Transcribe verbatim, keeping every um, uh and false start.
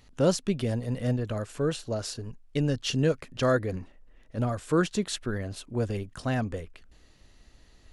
Thus began and ended our first lesson in the Chinook jargon and our first experience with a clam bake.